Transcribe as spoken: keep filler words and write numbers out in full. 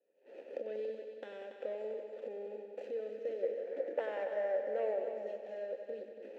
We are going to kill this bad no that we